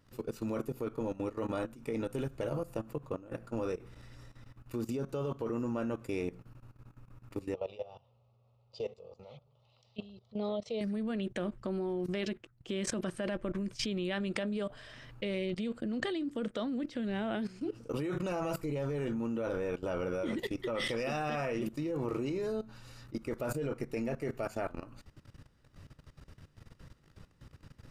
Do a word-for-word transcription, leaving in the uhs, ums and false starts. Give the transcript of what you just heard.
su muerte fue como muy romántica y no te lo esperabas tampoco, ¿no? Era como de, pues dio todo por un humano que pues le valía chetos, ¿no? Y no, sí, es muy bonito como ver que eso pasara por un Shinigami. En cambio, eh, Ryuk nunca le importó mucho nada. Ryuk nada más quería ver el mundo arder, la verdad, ¿no? Sí, como que de, ay, estoy aburrido y que pase lo que tenga que pasar, ¿no?